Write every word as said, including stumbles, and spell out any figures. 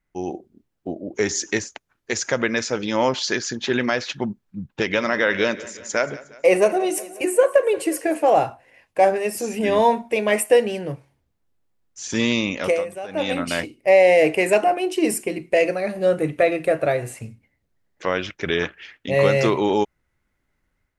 O, o, o- esse, esse, esse Cabernet Sauvignon, eu senti ele mais, tipo, pegando na garganta, assim, sabe? É exatamente, exatamente isso que eu ia falar. O Cabernet Sim. Sauvignon tem mais tanino. Sim, é Que o é tal do tanino, né? exatamente, é, que é exatamente isso, que ele pega na garganta, ele pega aqui atrás, assim. Pode crer. Enquanto É, o,